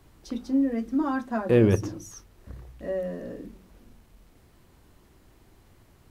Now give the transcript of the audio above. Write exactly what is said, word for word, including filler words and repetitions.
Çiftçinin üretimi artar diyorsunuz. Evet. Ee,